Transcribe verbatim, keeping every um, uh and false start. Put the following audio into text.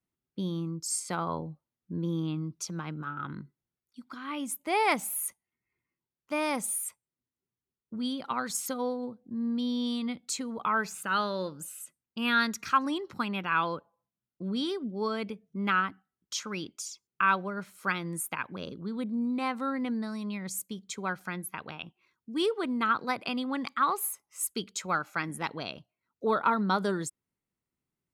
being so mean to my mom. You guys, this, this, we are so mean to ourselves. And Colleen pointed out, we would not treat our friends that way. We would never in a million years speak to our friends that way. We would not let anyone else speak to our friends that way, or our mothers.